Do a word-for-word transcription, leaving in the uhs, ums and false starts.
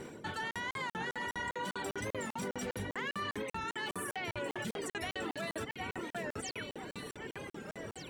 I'm gonna say to them, will, them will see.